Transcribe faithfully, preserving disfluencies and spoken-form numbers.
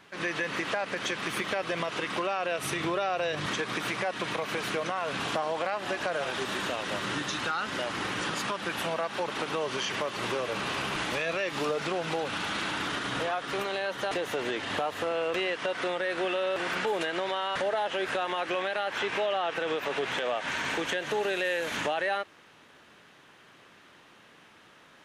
de identitate, certificat de matriculare, asigurare, certificatul profesional, tahograf, de care are digital? Da? Digital? Da. Să scoateți un raport pe douăzeci și patru de ore. E în regulă, drum bun. E acțiunile astea, ce să zic, ca să fie tot în regulă, bune, numai orașul e cam aglomerat și cu ăla ar trebui făcut ceva. Cu centurile, variante.